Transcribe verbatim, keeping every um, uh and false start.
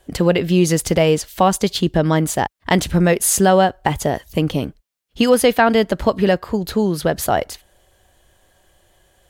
to what it views as today's faster, cheaper mindset and to promote slower, better thinking. He also founded the popular Cool Tools website.